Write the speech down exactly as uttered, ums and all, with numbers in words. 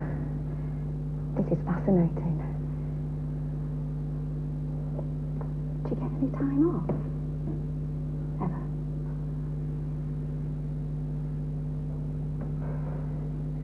This is fascinating. Do you get any time off? Ever?